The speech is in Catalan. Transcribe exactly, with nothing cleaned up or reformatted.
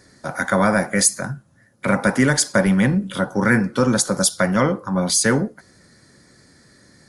Acabada aquesta, repetí l'experiment recorrent tot l'Estat espanyol amb el seu